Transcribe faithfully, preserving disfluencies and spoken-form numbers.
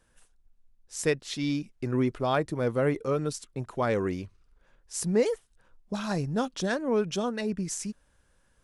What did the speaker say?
said she in reply to my very earnest inquiry. "Smith? Why, not General John A B C